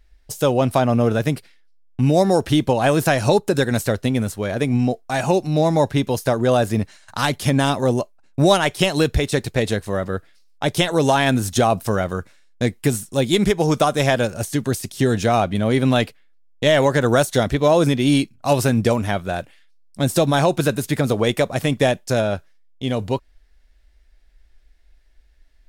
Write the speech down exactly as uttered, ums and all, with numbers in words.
Still, one final note is I think more and more people, at least I hope that they're going to start thinking this way. I think mo- I hope more and more people start realizing I cannot, rel- one, I can't live paycheck to paycheck forever. I can't rely on this job forever. Because like, like even people who thought they had a, a super secure job, you know, even like, yeah, I work at a restaurant. People always need to eat. All of a sudden don't have that. And so my hope is that this becomes a wake up. I think that, uh, you know, book